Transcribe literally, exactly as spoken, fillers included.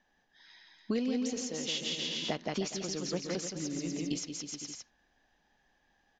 Williams' assertion that this was a reckless move is